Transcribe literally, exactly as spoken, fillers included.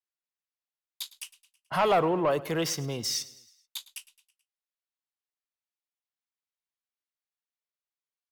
Ha lara ụlọ Ekeresimesi.